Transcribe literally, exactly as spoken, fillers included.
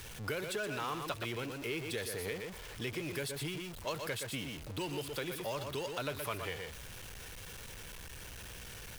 گرچہ نام تقریباً ایک جیسے ہیں لیکن گشتی اور کشتی دو مختلف اور دو الگ فن ہیں۔